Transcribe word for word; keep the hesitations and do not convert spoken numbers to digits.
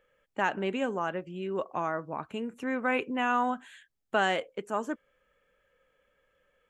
that maybe a lot of you are walking through right now, but it's also